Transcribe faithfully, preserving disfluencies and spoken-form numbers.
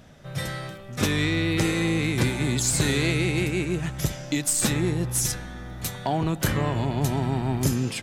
They say it sits on a country